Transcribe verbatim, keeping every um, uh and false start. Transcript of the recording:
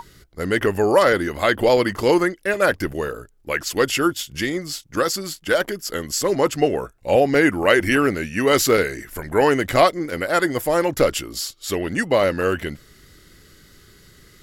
They make a variety of high-quality clothing and activewear, like sweatshirts, jeans, dresses, jackets, and so much more. All made right here in the U S A, from growing the cotton and adding the final touches. So when you buy American...